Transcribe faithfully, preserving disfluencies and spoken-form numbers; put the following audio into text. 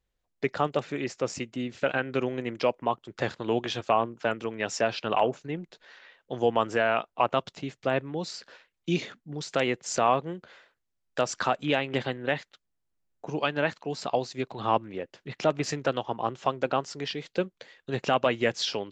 bekannt dafür ist, dass sie die Veränderungen im Jobmarkt und technologische Veränderungen ja sehr schnell aufnimmt und wo man sehr adaptiv bleiben muss. Ich muss da jetzt sagen, dass K I eigentlich ein recht, eine recht große Auswirkung haben wird. Ich glaube, wir sind da noch am Anfang der ganzen Geschichte und ich glaube jetzt schon,